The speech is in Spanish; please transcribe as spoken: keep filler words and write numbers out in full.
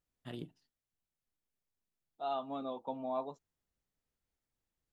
harías? Ah, bueno, como hago